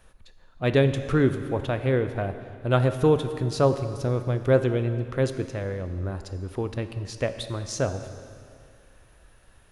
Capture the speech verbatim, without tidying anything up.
I don't approve of what I hear of her, and I have thought of consulting some of my brethren in the presbytery on the matter before taking steps myself.